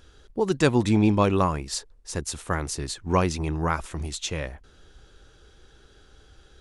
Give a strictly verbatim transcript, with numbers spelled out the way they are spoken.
"What the devil do you mean by lies?" said Sir Francis, rising in wrath from his chair.